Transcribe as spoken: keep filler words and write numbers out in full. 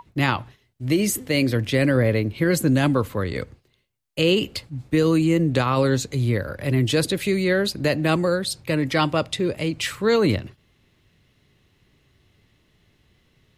Now, these things are generating, here's the number for you, eight billion dollars a year. And in just a few years, that number's going to jump up to a trillion.